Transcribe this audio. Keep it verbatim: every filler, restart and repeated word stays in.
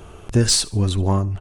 This was one